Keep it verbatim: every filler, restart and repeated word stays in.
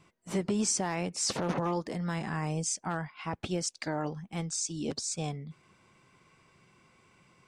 The B-sides for "World in My Eyes" are "Happiest Girl" and "Sea of Sin".